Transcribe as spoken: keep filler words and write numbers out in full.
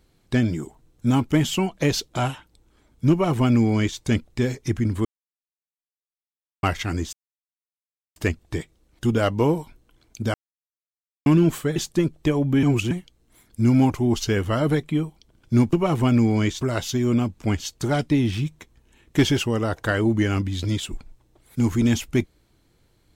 ten yo. Dans Pinson S A, nous pas vendre nous un extincteur et puis nous marcher en extincteur. Tout d'abord, on nous fait extincteur ou besoin, nous montre au serveur avec eux, nous peut pas vendre nous placer dans un point stratégique, que ce soit la caille ou bien en business ou. Nous venons inspecter